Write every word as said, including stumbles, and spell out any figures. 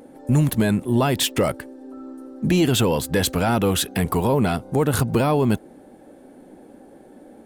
noemt men lightstruck. Bieren zoals Desperados en Corona worden gebrouwen met